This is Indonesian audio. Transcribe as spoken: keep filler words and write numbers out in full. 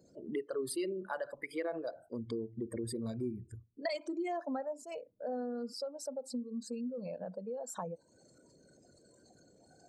diterusin, ada kepikiran nggak untuk diterusin lagi gitu? Nah itu dia kemarin sih uh, suami sempat singgung-singgung ya, kata dia saya